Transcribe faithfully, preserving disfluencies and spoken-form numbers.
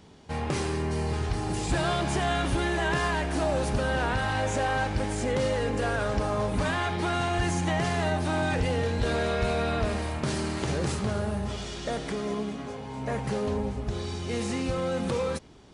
Sometimes when I close my eyes, I pretend I'm alright, but it's never enough. 'Cause my echo, echo is the only voice